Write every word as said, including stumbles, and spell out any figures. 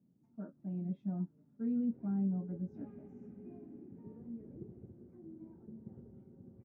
Transport plane is shown freely flying over the surface.